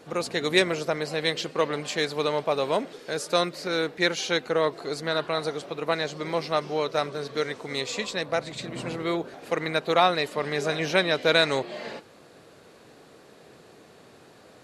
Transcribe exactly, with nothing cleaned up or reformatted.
Browskiego. Wiemy, że tam jest największy problem dzisiaj z wodą opadową, stąd pierwszy krok zmiana planu zagospodarowania, żeby można było tam ten zbiornik umieścić. Najbardziej chcielibyśmy, żeby był w formie naturalnej, w formie zaniżenia terenu